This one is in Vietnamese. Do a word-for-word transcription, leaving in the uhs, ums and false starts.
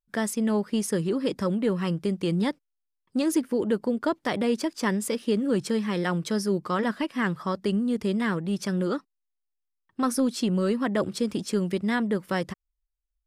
casino khi sở hữu hệ thống điều hành tiên tiến nhất. Những dịch vụ được cung cấp tại đây chắc chắn sẽ khiến người chơi hài lòng cho dù có là khách hàng khó tính như thế nào đi chăng nữa. Mặc dù chỉ mới hoạt động trên thị trường Việt Nam được vài tháng,